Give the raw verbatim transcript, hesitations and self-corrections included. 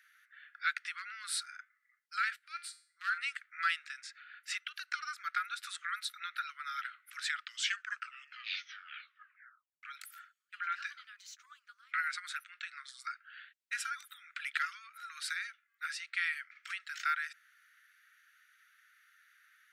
Activamos Lifebots, Warning, Maintenance. Si tú te tardas matando a estos grunts, no te lo van a dar. Por cierto, siempre que vengas. Regresamos al punto y nos da. Es algo complicado, lo sé, así que voy a intentar...